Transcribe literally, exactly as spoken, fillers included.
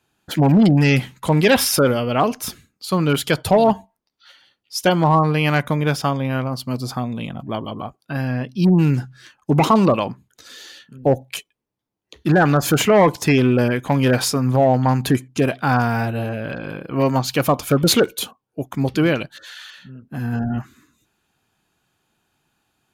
små minikongresser överallt som nu ska ta stämmohandlingarna, kongresshandlingarna, landsmöteshandlingarna, bla bla bla, eh, in och behandla dem. Mm. Och lämna ett förslag till kongressen vad man tycker är, eh, vad man ska fatta för beslut och motivera det. Mm. Eh,